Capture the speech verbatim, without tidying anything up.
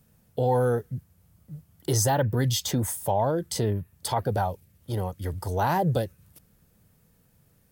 Or is that a bridge too far to talk about, you know, you're glad, but